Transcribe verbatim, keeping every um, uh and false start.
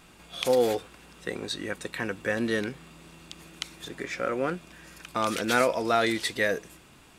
hole things that you have to kind of bend in. Here's a good shot of one. Um, and that'll allow you to get